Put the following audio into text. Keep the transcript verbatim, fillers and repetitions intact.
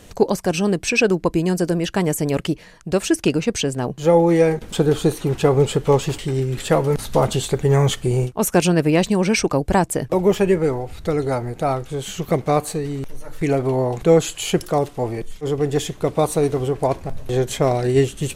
Oskarżony przyszedł po pieniądze do mieszkania seniorki. Do wszystkiego się przyznał. Żałuję. Przede wszystkim chciałbym przeprosić i chciałbym spłacić te pieniążki. Oskarżony wyjaśnił, że szukał pracy. Ogłoszenie było w telegramie, tak, że szukam pracy i za chwilę było dość szybka odpowiedź, że będzie szybka praca i dobrze płatna, że trzeba jeździć